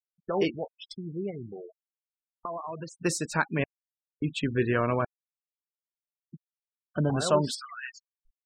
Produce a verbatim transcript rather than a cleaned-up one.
don't it, watch T V anymore. Oh, oh this, this attacked me on a YouTube video, and I went, and then I the song started.